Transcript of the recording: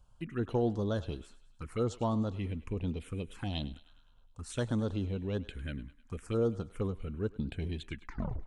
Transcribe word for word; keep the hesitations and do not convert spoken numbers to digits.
Pete recalled the letters, the first one that he had put into Philip's hand, the second that he had read to him, the third that Philip had written to his dictator.